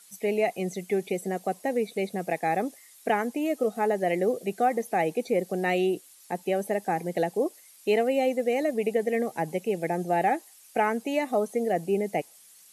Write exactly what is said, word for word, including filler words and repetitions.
Australia institute చేసిన కొత్త విశ్లేషణ ప్రకారం ప్రాంతీయ గృహాల ధరలు రికార్డు స్థాయికి చేరుకున్నాయి. అత్యవసర కార్మికులకు ఇరవై ఐదు వేల విడిగదులను అద్దెకి ఇవ్వడం ద్వారా ప్రాంతీయ హౌసింగ్ రద్దీని తగ్గి